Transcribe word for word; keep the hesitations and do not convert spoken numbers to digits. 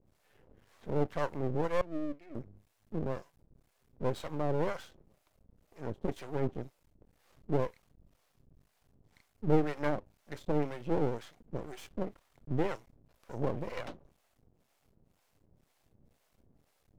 So they taught me, whatever you do, you know, there's somebody else in a situation that maybe not the same as yours, but respect them for what they are.